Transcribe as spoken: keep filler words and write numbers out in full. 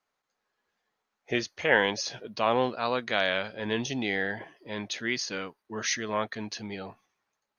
His parents, Donald Alagiya, an engineer, and Teresa, were Sri Lankan Tamil.